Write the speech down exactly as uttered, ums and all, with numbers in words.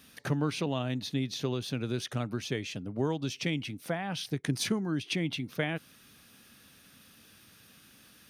Commercial Lines needs to listen to this conversation. The world is changing fast. The consumer is changing fast.